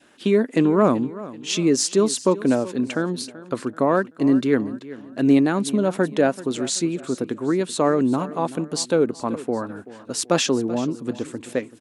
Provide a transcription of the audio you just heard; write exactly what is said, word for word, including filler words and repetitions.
Here in Rome, she is still spoken of in terms of regard and endearment, and the announcement of her death was received with a degree of sorrow not often bestowed upon a foreigner, especially one of a different faith.